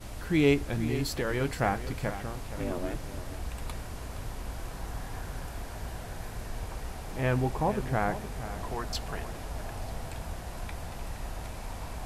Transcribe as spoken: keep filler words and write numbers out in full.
Create a new stereo track to capture on camera. And we'll call the track Quartz Print.